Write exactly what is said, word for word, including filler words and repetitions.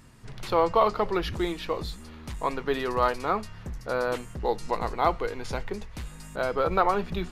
So I've got a couple of screenshots on the video right now. Um, well, not right now, but in a second. Uh, but other than that, man, if you do